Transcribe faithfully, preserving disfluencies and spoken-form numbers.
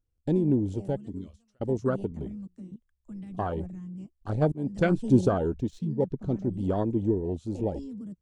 Any news affecting us travels rapidly. I, I have an intense desire to see what the country beyond the Urals is like.